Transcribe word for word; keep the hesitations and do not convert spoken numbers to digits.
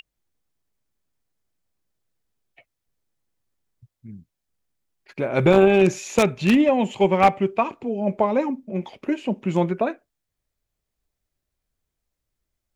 Hmm. Eh ben, si ça te dit, on se reverra plus tard pour en parler en- encore plus, en plus en détail.